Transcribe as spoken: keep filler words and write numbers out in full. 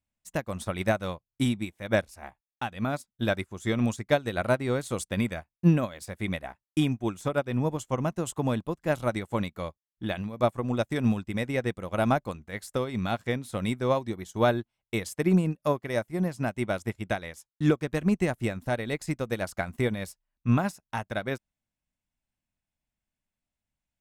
está consolidado y viceversa. Además, la difusión musical de la radio es sostenida, no es efímera. Impulsora de nuevos formatos como el podcast radiofónico, la nueva formulación multimedia de programa con texto, imagen, sonido, audiovisual, streaming o creaciones nativas digitales, lo que permite afianzar el éxito de las canciones más a través de